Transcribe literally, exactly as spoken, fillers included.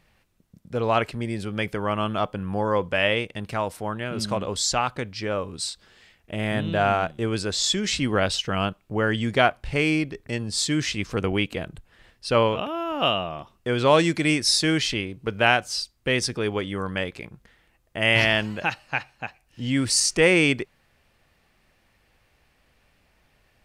that a lot of comedians would make the run on up in Morro Bay in California. It was mm-hmm. called Osaka Joe's. And mm. uh, it was a sushi restaurant where you got paid in sushi for the weekend. So oh. it was all you could eat sushi, but that's basically what you were making. And you stayed